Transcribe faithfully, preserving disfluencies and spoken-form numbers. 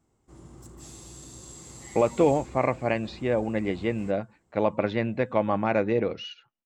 Plató fa referència a una llegenda que la presenta com a mare d'Eros.